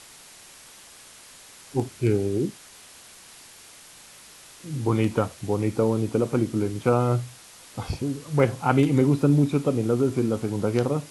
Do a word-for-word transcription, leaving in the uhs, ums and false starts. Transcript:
Ok. Bonita, bonita, bonita la película. Hay mucha... Ay, bueno, a mí me gustan mucho también las de la Segunda Guerra.